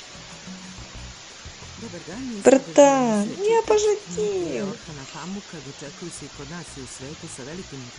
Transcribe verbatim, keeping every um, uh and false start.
Bratан, я пошутил.